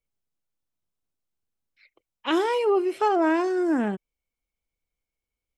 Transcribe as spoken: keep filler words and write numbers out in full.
Ah, eu ouvi falar.